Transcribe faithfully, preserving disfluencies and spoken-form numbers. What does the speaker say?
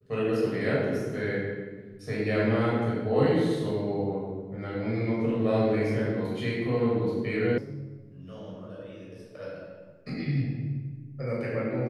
por casualidad, este, se llama The Boys o en algún otro lado le dicen los chicos, los pibes. No, no la vi. ¿De qué se trata? Bueno, te cuento un